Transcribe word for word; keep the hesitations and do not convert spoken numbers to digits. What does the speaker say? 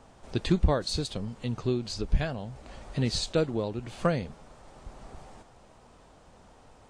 The two-part system includes the panel and a stud-welded frame.